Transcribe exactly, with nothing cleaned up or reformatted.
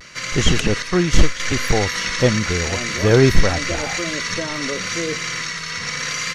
This is a three sixty-fourths end drill, very fragile.